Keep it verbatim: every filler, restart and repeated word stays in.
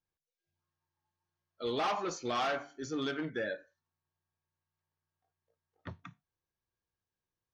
A loveless life is a living death.